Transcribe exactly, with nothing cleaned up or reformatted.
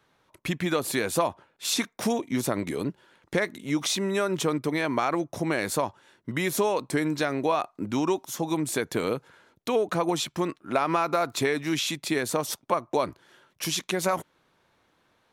비피더스에서 식후 유산균, 백육십 년 전통의 마루코메에서 미소 된장과 누룩 소금 세트, 또 가고 싶은 라마다 제주시티에서 숙박권, 주식회사